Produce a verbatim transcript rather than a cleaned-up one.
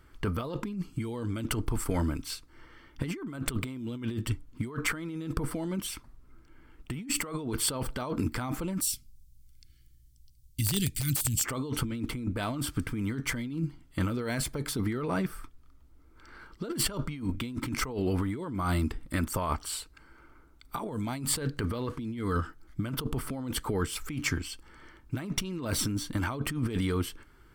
Developing your mental performance. Has your mental game limited your training and performance? Do you struggle with self-doubt and confidence? Is it a constant struggle to maintain balance between your training and other aspects of your life? Let us help you gain control over your mind and thoughts. Our Mindset Developing Your Mental Performance course features nineteen lessons and how-to videos